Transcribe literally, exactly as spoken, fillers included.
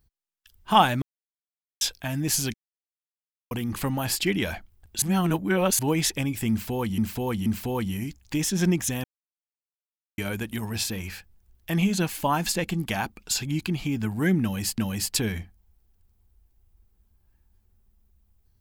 Hi, and this is a recording from my studio. So now we'll voice anything for you, for you, for you. This is an example video that you'll receive. And here's a five second gap so you can hear the room noise noise too.